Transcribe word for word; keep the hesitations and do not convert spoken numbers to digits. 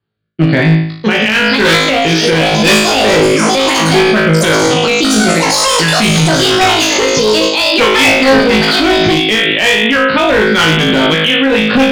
Okay. My asterisk is that this page is different to film. You're teaching the rest. You're teaching the rest. So it really could be. So it, it could be. It, and your color is not even done. Like, it really could